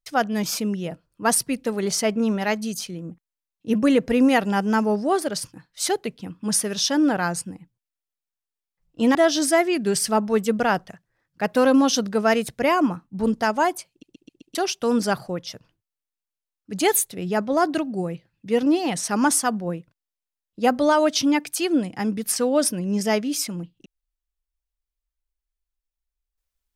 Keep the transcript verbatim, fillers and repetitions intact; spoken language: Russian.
в одной семье, воспитывались одними родителями и были примерно одного возраста, все-таки мы совершенно разные. Иногда даже завидую свободе брата, который может говорить прямо, бунтовать и все, что он захочет. В детстве я была другой, вернее, сама собой. Я была очень активной, амбициозной, независимой.